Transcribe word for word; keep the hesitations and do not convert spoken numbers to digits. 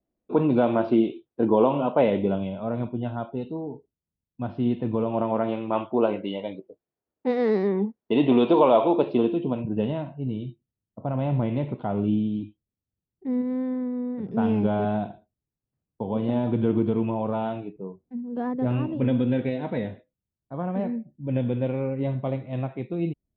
Pun juga masih tergolong apa ya bilangnya, orang yang punya H P itu masih tergolong orang-orang yang mampulah intinya kan gitu. Mhm mhm. Jadi dulu tuh kalau aku kecil itu cuman kerjanya ini, apa namanya, mainnya ke kali ke Mmm, iya tetangga, iya. pokoknya gedor-gedor rumah orang gitu. Mhm, nggak ada Yang kali ya? bener-bener kayak apa ya, apa namanya, Mhm. bener-bener yang paling enak itu ini